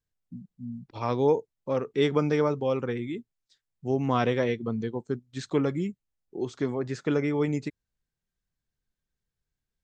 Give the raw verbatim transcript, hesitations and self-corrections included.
भागो, और एक बंदे के पास बॉल रहेगी, वो मारेगा एक बंदे को, फिर जिसको लगी उसके वो जिसको लगी वही नीचे।